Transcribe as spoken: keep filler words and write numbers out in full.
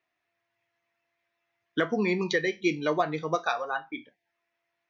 แล้วพรุ่งนี้มึงจะได้กินแล้ววันที่เขาประกาศว่าร้านปิดอ่ะ